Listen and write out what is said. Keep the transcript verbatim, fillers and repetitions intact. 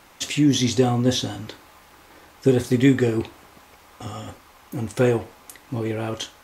fuses down this end, that if they do go uh, and fail while you're out,